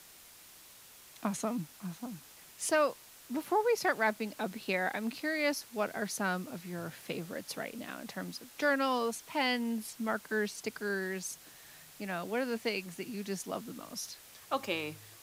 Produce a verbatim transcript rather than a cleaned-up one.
Awesome. Awesome. So before we start wrapping up here, I'm curious, what are some of your favorites right now in terms of journals, pens, markers, stickers? You know, what are the things that you just love the most? Okay.